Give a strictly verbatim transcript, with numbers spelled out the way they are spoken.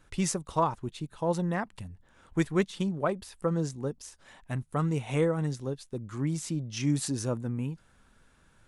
piece of cloth which he calls a napkin, with which he wipes from his lips and from the hair on his lips the greasy juices of the meat.